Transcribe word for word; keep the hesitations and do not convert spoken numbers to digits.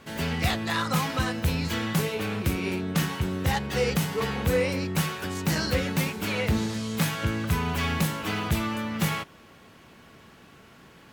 get down on my knees and pray that they go away, but still they begin.